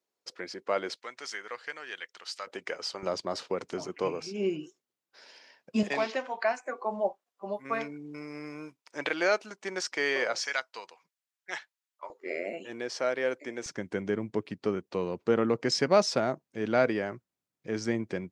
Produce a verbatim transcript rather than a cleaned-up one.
Las principales fuentes de hidrógeno y electrostática son las más fuertes de todas. Okey. ¿Y en En, cuál te enfocaste o cómo cómo fue? mm, en realidad le tienes que Todas. hacer a todo. Okey, En esa área okey. tienes que entender un poquito de todo, pero lo que se basa el área es de inten